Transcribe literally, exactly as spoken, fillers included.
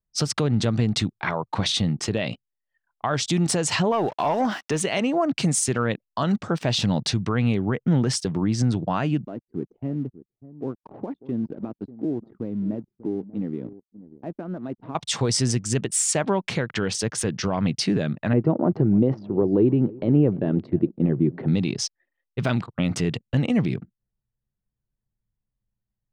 So let's go ahead and jump into our question today. Our student says, hello all. Does anyone consider it unprofessional to bring a written list of reasons why you'd like to attend or questions about the school to a med school interview? I found that my top choices exhibit several characteristics that draw me to them, and I don't want to miss relating any of them to the interview committees if I'm granted an interview.